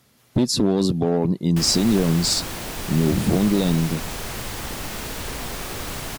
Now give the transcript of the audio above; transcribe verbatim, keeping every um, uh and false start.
Pitts was born in Saint John's, Newfoundland.